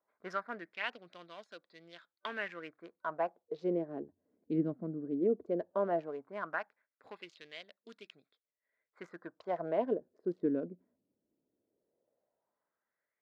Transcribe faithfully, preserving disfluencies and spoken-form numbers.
Les enfants de cadres ont tendance à obtenir en majorité un bac général. Et les enfants d'ouvriers obtiennent en majorité un bac professionnel ou technique. C'est ce que Pierre Merle, sociologue,